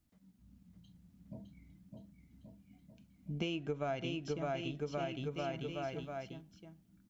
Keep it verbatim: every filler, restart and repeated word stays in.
Да и говорите, говори, говори, говори, говорите.